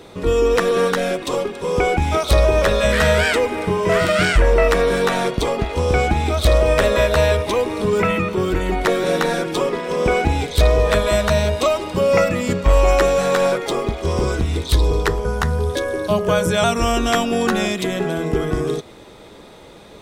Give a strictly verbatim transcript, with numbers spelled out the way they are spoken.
Okwazi arona nwuneri na ndo